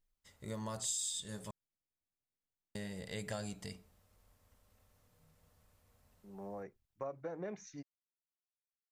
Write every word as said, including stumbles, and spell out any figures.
le match est égalité. Ouais. Bah, ben, même si